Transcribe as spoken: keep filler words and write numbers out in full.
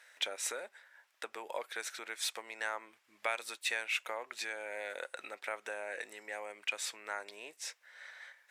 czasy. To był okres, który wspominam bardzo ciężko, gdzie naprawdę nie miałem czasu na nic.